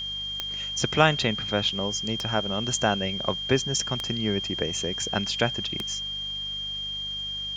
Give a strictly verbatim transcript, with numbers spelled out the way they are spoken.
Supply chain professionals need to have an understanding of business continuity basics and strategies.